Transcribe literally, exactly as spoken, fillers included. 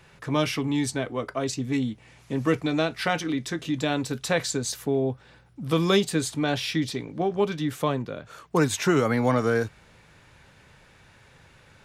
commercial news network I T V in Britain, and that tragically took you down to Texas for the latest mass shooting. What, what did you find there? Well, it's true. I mean, one of the